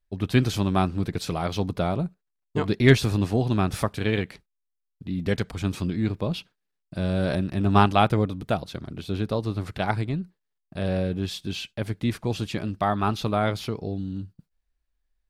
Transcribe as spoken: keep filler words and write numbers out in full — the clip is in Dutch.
op de twintigste van de maand moet ik het salaris al betalen. Ja. Op de eerste van de volgende maand factureer ik die dertig procent van de uren pas. Uh, en, en een maand later wordt het betaald, zeg maar. Dus er zit altijd een vertraging in. Uh, dus, dus effectief kost het je een paar maandsalarissen om